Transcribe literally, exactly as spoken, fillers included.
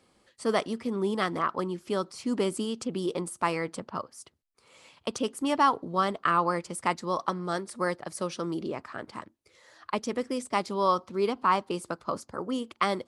so that you can lean on that when you feel too busy to be inspired to post. It takes me about one hour to schedule a month's worth of social media content. I typically schedule three to five Facebook posts per week, and